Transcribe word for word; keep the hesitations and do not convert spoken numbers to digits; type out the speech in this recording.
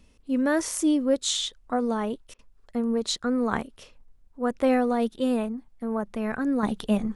You must see which are like and which unlike, what they are like in and what they are unlike in.